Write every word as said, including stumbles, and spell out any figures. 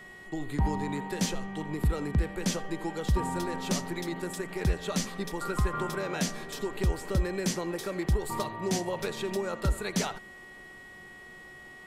Долги години течат, од нифраните печат, никога ще се лечат, римите се ке речат и после сето време, што ќе остане не знам, нека ми простат, но ова беше мојата среќа.